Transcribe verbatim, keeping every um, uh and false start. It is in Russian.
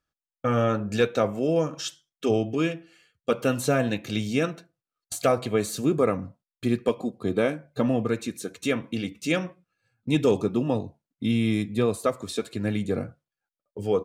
э, для того, чтобы потенциальный клиент, сталкиваясь с выбором перед покупкой, да, к кому обратиться, к тем или к тем, недолго думал и делал ставку все-таки на лидера. Вот.